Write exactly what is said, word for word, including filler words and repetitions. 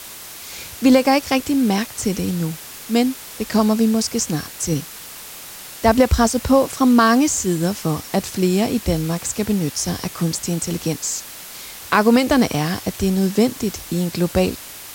Vi lægger ikke rigtig mærke til det endnu, men det kommer vi måske snart til. Der bliver presset på fra mange sider for, at flere i Danmark skal benytte sig af kunstig intelligens. Argumenterne er, at det er nødvendigt i en global